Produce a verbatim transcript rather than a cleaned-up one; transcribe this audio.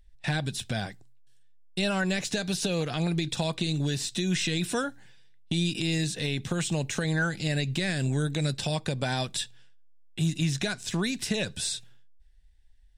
habits back. In our next episode, I'm going to be talking with Stu Schaefer. He is a personal trainer. And again, we're going to talk about, he, he's got three tips